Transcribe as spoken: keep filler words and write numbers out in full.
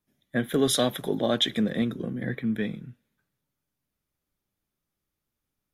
and philosophical logic in the Anglo-American vein.